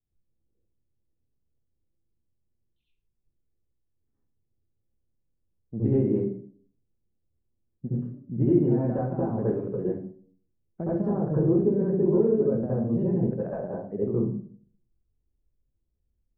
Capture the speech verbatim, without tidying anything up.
जी जी जी जी हाँ जानता हूँ खजूर भोजन। अच्छा खजूर के पेड़ से वो भी बनता है, मुझे नहीं पता था, ये तो